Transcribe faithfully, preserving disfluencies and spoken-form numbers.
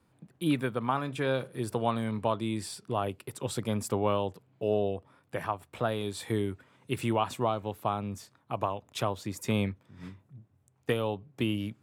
either the manager is the one who embodies, like, it's us against the world, or they have players who, if you ask rival fans about Chelsea's team, mm-hmm. they'll be